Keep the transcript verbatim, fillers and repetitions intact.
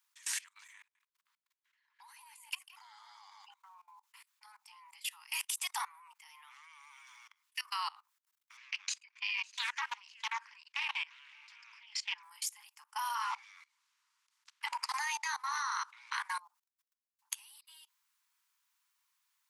ですよね。多いです。結構なんて言うんでしょう、え来てたのみたいなとか、え来てて頭が開くにで苦しい思いしたりとか。でもこの間はあのゲイリー